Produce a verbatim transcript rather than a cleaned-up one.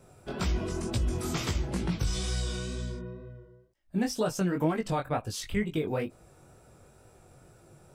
In this lesson, we're going to talk about the security gateway